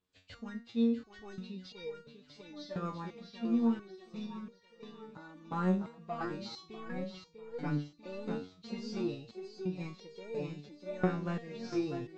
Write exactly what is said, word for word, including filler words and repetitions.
twenty twenty-two. So I want to continue on reading uh, mind, body, spirit from A to Z. And today, today on letter Z.